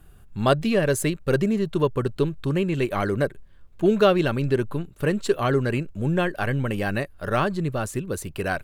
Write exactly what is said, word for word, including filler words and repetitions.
மத்திய அரசை பிரதிநிதித்துவப்படுத்தும் துணைநிலை ஆளுநர், பூங்காவில் அமைந்திருக்கும் பிரெஞ்சு ஆளுநரின் முன்னாள் அரண்மனையான ராஜ் நிவாசில் வசிக்கிறார்.